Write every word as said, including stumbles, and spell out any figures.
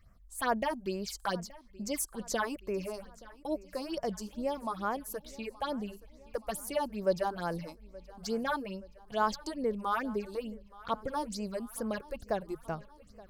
ਸਾਡਾ ਦੇਸ਼ ਅੱਜ ਜਿਸ ਉਚਾਈ ਤੇ ਹੈ, ਉਹ ਕਈ ਅਜਿਹੀਆਂ ਮਹਾਨ ਸਖ਼ਸ਼ੀਅਤਾਂ ਦੀ ਤਪੱਸਿਆ ਦੀ ਵਜ੍ਹਾ ਨਾਲ ਹੈ, ਜਿਨ੍ਹਾਂ ਨੇ ਰਾਸ਼ਟਰ ਨਿਰਮਾਣ ਦੇ ਲਈ ਆਪਣਾ ਜੀਵਨ ਸਮਰਪਿਤ ਕਰ ਦਿੱਤਾ।